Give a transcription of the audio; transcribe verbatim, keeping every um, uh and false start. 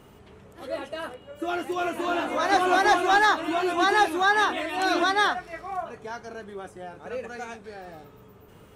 अबे हटा। सुहाना सुहाना सुहाना सुहाना सुहाना सुहाना सुहाना सुहाना। अरे क्या कर रहा है विवास यार? अरे पे आया यार।